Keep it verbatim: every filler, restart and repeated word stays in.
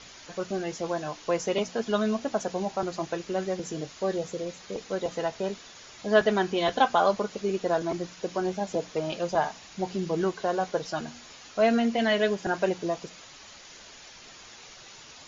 porque uno dice, bueno, puede ser esto, es lo mismo que pasa como cuando son películas de asesinos, podría ser este, podría ser aquel, o sea, te mantiene atrapado porque literalmente te pones a hacerte, o sea, como que involucra a la persona. Obviamente a nadie le gusta una película que